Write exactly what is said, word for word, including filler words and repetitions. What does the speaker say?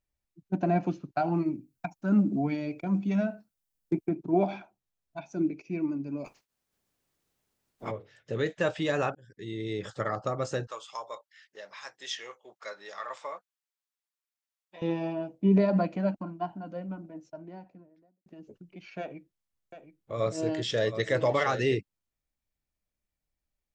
فيها تنافس والتعاون أحسن، وكان فيها فكرة روح أحسن بكثير من دلوقتي. اه، طب انت في العاب اخترعتها مثلا انت واصحابك، يعني محدش غيركم كان يعرفها؟ آه، في لعبة كده كنا احنا دايما بنسميها كده لعبة السلك الشائك. اه، سلك آه، الشاي دي كانت عباره عن ايه؟